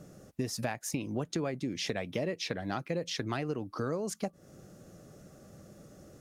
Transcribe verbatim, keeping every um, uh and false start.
this vaccine. What do I do? Should I get it? Should I not get it? Should my little girls get